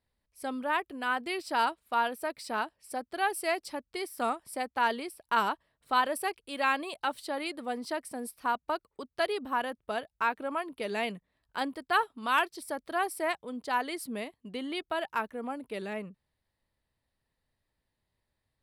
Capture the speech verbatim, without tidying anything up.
सम्राट नादिर शाह फारसक शाह सत्रह सए छत्तीस सँ सैंतालिस आ फारसक ईरानी अफशरीद वंशक संस्थापक उत्तरी भारत पर आक्रमण कयलनि, अन्ततः मार्च सत्रह सए उनचालिस मे दिल्ली पर आक्रमण कयलनि।